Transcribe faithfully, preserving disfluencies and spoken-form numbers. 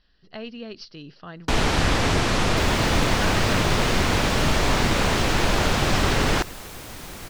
A D H D find